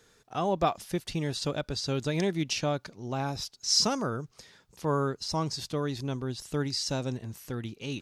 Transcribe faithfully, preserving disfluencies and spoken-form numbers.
oh, about fifteen or so episodes. I interviewed Chuck last summer for Songs of Stories numbers thirty-seven and thirty-eight.